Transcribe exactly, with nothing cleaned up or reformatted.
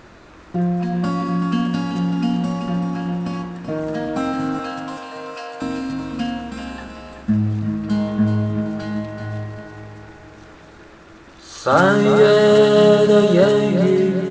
三月的烟雨